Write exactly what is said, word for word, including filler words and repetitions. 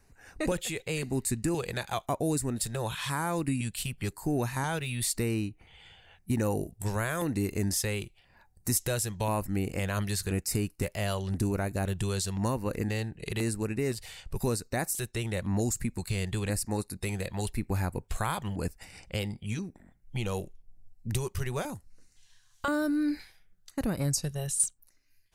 but you're able to do it. And I, I always wanted to know, how do you keep your cool? How do you stay, you know, grounded and say, this doesn't bother me and I'm just going to take the L and do what I got to do as a mother. And then it is what it is, because that's the thing that most people can't do. And that's most the thing that most people have a problem with. And you, you know, do it pretty well. Um, how do I answer this?